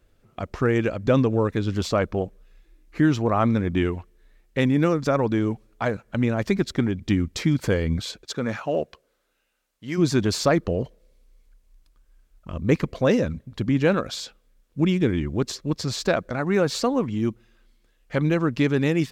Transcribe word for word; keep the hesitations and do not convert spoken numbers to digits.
I prayed. I've done the work as a disciple. Here's what I'm going to do. And you know what that'll do? I, I mean, I think it's going to do two things. It's going to help you as a disciple uh, make a plan to be generous. What are you going to do? What's what's the step? And I realize some of you have never given any